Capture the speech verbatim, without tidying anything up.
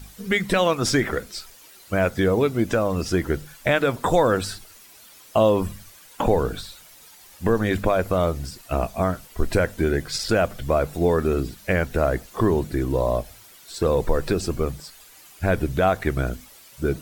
I wouldn't be telling the secrets, Matthew. I wouldn't be telling the secrets. And of course, of course, Burmese pythons uh, aren't protected except by Florida's anti-cruelty law. So participants had to document that